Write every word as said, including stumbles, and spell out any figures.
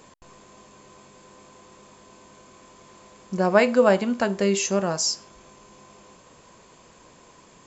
давай говорим тогда еще раз